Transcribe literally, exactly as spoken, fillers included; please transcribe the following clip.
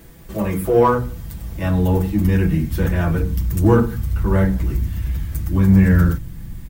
twenty-four, and low humidity to have it work correctly. When they're